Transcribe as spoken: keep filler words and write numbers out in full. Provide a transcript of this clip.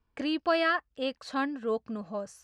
कृपया एक क्षण रोक्नुहोस्।